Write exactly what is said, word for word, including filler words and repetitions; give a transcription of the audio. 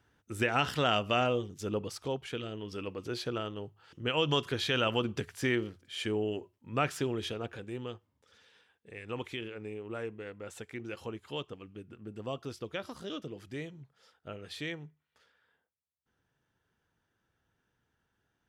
זה אחלה, אבל זה לא בסקופ שלנו, זה לא בזה שלנו. מאוד מאוד קשה לעבוד עם תקציב שהוא מקסימום לשנה קדימה. אני לא מכיר, אני אולי בעסקים זה יכול לקרות, אבל בדבר כזה שלוקח אחריות על עובדים, על אנשים.